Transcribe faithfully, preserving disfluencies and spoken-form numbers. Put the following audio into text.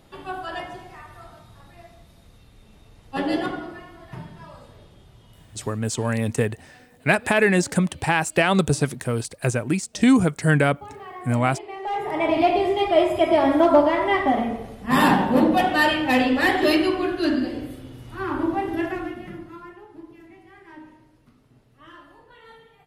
We're misoriented. And that pattern has come to pass down the Pacific coast as at least two have turned up in the last...